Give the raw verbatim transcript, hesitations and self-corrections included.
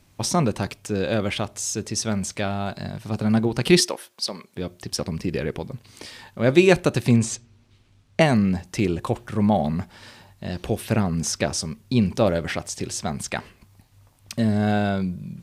rasande takt översatts till svenska författaren Agota Kristoff, som vi har tipsat om tidigare i podden. Och jag vet att det finns en till kortroman på franska som inte har översatts till svenska.